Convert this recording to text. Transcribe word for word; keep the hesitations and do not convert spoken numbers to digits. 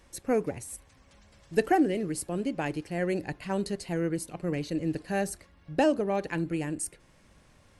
progress. The Kremlin responded by declaring a counter-terrorist operation in the Kursk, Belgorod and Bryansk